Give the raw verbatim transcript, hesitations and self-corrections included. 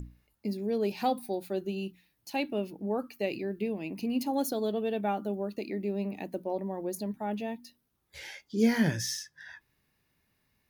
is really helpful for the type of work that you're doing. Can you tell us a little bit about the work that you're doing at the Baltimore Wisdom Project? Yes.